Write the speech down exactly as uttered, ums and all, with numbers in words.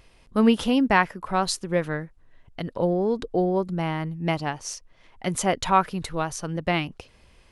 When we came back across the river, an old, old man met us and sat talking to us on the bank.